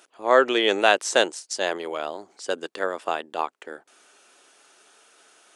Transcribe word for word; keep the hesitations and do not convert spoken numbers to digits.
Hardly in that sense, Samuel, said the terrified doctor.